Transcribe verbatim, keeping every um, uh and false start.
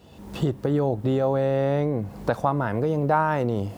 ผิดประโยคเดียวเองแต่ความหมายมันก็ยังได้นี่